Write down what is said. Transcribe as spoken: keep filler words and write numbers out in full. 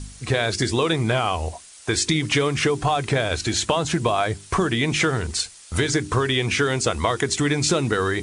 Podcast is loading now. The Steve Jones Show podcast is sponsored by Purdy Insurance. Visit Purdy Insurance on Market Street in Sunbury